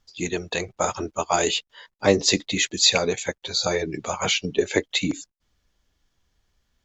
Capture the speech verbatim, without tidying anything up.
jedem denkbaren Bereich, einzig die Spezialeffekte seien überraschend effektiv.